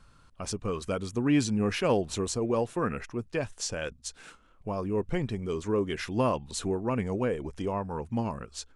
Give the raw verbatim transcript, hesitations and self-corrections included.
I suppose that is the reason your shelves are so well furnished with death's heads, while you're painting those roguish loves who are running away with the armor of Mars.